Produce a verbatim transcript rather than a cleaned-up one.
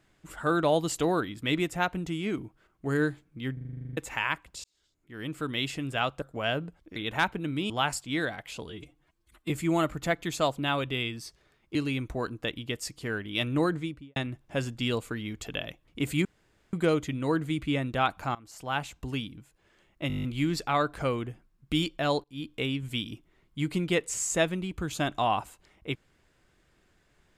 heard all the stories. Maybe it's happened to you where your it's hacked, your information's out the web. It happened to me last year, actually. If you want to protect yourself nowadays, it's really important that you get security, and NordVPN has a deal for you today. If you go to nordvpn.com slash Bleav and use our code B L E A V, you can get seventy percent off